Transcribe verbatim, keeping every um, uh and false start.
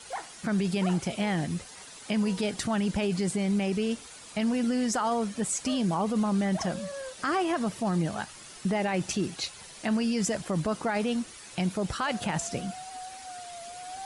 from beginning to end. And we get twenty pages in maybe, and we lose all of the steam, all the momentum. I have a formula that I teach, and we use it for book writing and for podcasting.